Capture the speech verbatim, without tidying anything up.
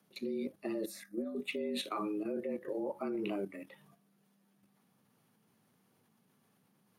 as wheelchairs are loaded or unloaded.